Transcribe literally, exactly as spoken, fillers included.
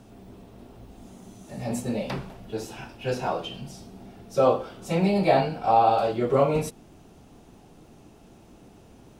and hence the name, just, just halogens. So same thing again, uh, your bromine